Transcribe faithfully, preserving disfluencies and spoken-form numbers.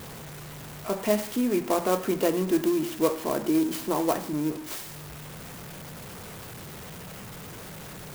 A pesky reporter pretending to do his work for a day is not what he needs.